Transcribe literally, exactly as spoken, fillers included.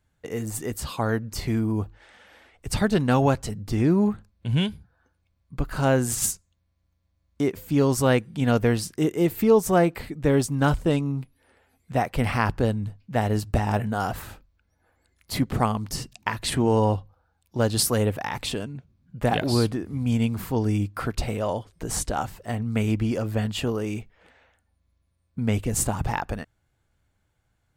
is it's hard to it's hard to know what to do mm-hmm. because it feels like, you know, there's it, it feels like there's nothing that can happen that is bad enough to prompt actual legislative action that yes. would meaningfully curtail this stuff and maybe eventually make it stop happening.